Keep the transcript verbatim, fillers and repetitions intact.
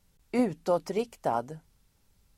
Utåtriktad.